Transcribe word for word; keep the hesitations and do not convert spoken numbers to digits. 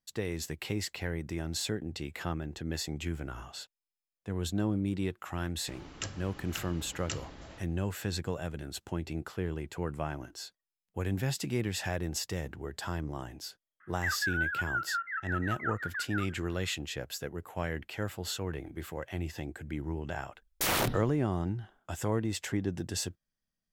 days, the case carried the uncertainty common to missing juveniles. There was no immediate crime scene, no confirmed struggle, and no physical evidence pointing clearly toward violence. What investigators had instead were timelines, last-seen accounts, and a network of teenage relationships that required careful sorting before anything could be ruled out. Early on, authorities treated the disappearance